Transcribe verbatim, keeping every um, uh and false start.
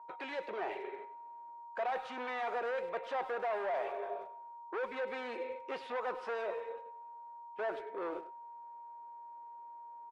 अक़लियत में कराची में अगर एक बच्चा पैदा हुआ है, वो भी अभी इस वक्त से